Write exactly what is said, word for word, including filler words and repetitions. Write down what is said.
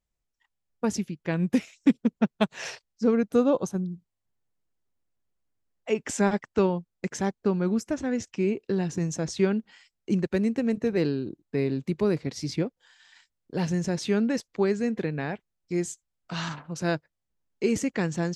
pacificante. Sobre todo, o sea, exacto, exacto. Me gusta, ¿sabes qué? La sensación, independientemente del, del tipo de ejercicio, la sensación después de entrenar, que es, ah, o sea, ese cansancio